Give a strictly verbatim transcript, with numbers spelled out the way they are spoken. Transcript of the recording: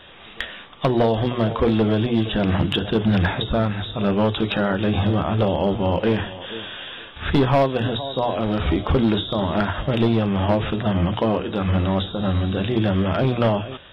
اللهم كل وليك الحجة ابن الحسن صلواتك عليه وعلى آبائه في هذه الساعة وفي كل ساعة وليا محافظا وقائدا وناصرا ودليلا معينا